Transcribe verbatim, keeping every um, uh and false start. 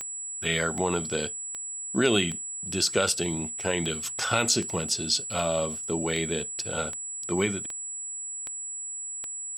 They are one of the really disgusting kind of consequences of the way that uh, the way that